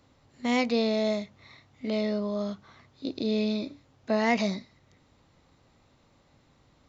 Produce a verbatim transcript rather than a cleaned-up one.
Medley in Britain.